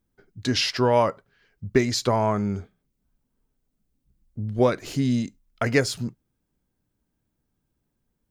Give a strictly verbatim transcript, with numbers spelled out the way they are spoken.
distraught based on what he, I guess,